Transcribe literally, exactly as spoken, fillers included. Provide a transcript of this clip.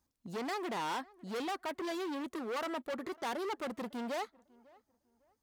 என்னங்கடா எல்லா கட்டிலையும் இழுத்து ஓரமா போட்டுட்டு தரையில படுத்திருக்கீங்க?